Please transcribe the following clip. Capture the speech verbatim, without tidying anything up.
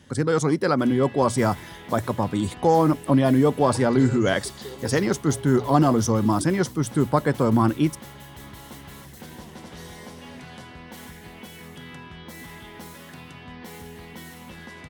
Silloin jos on itsellä mennyt joku asia vaikkapa vihkoon, on jäänyt joku asia lyhyeksi, ja sen jos pystyy analysoimaan, sen jos pystyy paketoimaan itse,